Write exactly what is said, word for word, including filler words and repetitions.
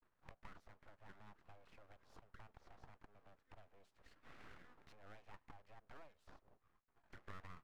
não passam propriamente pelas chuvas de cinquenta, sessenta minutos previstos de hoje até o dia dois. Para